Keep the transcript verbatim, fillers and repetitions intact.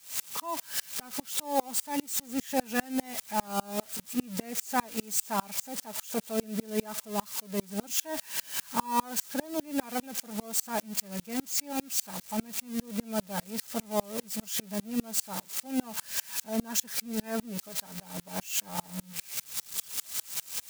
tako što ostali su više žene i deca i starce, tako što to im bilo jako lako da izvrše. A skrenuli naravno prvo sa inteligencijom, sa pametnim ljudima, da ih prvo izvrši na njima, sa puno naših književnika tada baš